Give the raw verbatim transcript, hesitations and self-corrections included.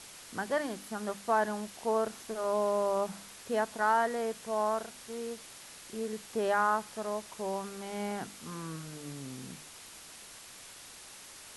Magari iniziando a fare un corso teatrale, porti il teatro come, mm,